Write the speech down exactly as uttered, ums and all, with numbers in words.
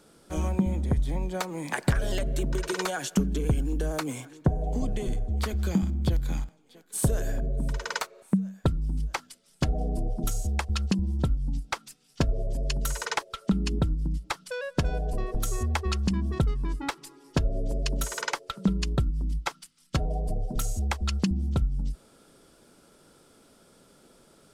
I can't let the big nyash today hinder me. Who dey? Check out, check out, sir.